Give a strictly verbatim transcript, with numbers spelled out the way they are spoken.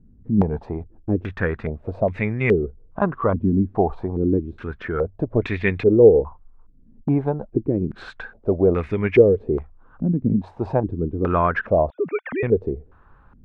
community agitating for something new and gradually forcing the legislature to put it into law, even against the will of the majority and against the sentiment of a large class of the community.